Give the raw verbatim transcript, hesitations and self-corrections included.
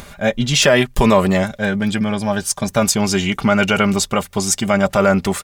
I dzisiaj ponownie będziemy rozmawiać z Konstancją Zyzik, menedżerem do spraw pozyskiwania talentów